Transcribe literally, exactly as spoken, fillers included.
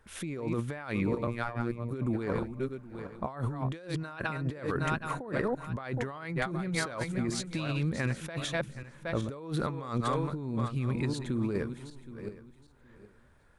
feel the value of our goodwill, or who does not endeavor to court it by drawing to himself the esteem and affection of those amongst whom he is to live.